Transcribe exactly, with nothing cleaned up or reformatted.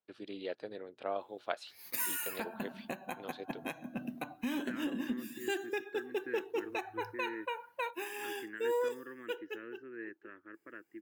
Preferiría tener un trabajo fácil y tener un jefe, no sé tú. Claro, no, sí, estoy totalmente de acuerdo. Creo que al final está muy romantizado eso de trabajar para ti,